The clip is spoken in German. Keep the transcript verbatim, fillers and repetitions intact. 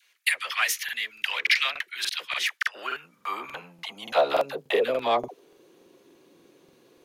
Er bereiste neben Deutschland, Österreich, Polen, Böhmen, die Niederlande, Dänemark